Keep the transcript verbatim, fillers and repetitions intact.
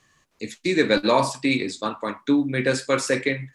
If the velocity is one point two meters per second,